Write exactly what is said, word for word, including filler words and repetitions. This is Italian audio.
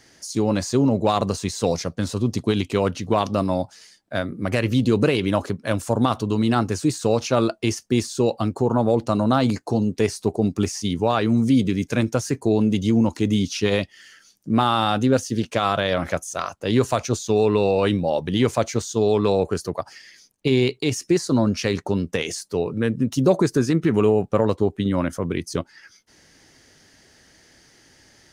se uno guarda sui social, penso a tutti quelli che oggi guardano eh, magari video brevi, no? Che è un formato dominante sui social, e spesso ancora una volta non hai il contesto complessivo, hai un video di trenta secondi di uno che dice ma diversificare è una cazzata, io faccio solo immobili, io faccio solo questo qua, e, e spesso non c'è il contesto. Ti do questo esempio e volevo però la tua opinione, Fabrizio.